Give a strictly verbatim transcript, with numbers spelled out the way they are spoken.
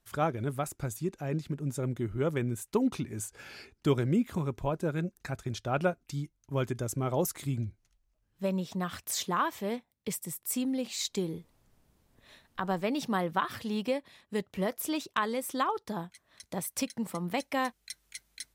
Frage, ne? Was passiert eigentlich mit unserem Gehör, wenn es dunkel ist? Doremikro-Reporterin Katrin Stadler, die wollte das mal rauskriegen. Wenn ich nachts schlafe, ist es ziemlich still. Aber wenn ich mal wach liege, wird plötzlich alles lauter. Das Ticken vom Wecker,